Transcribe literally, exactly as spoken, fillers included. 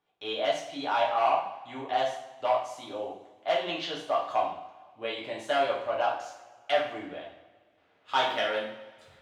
aspirus dot co, and linkshirt dot com, where you can sell your products everywhere. Hi Karen.